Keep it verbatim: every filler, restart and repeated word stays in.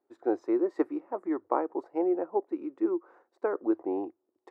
Just going to say this, if you have your Bibles handy, and I hope that you do, start with me